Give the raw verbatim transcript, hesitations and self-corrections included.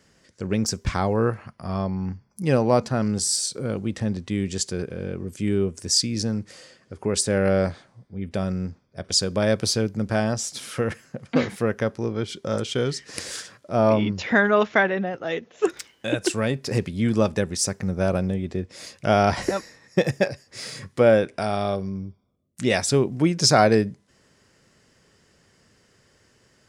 the Rings of Power. Um, you know, a lot of times uh, we tend to do just a, a review of the season. Of course, Sarah, we've done episode by episode in the past for for a couple of uh, shows. Um, the eternal Friday Night Lights. That's right. Hey, but you loved every second of that. I know you did. Uh, yep. But um, yeah, so we decided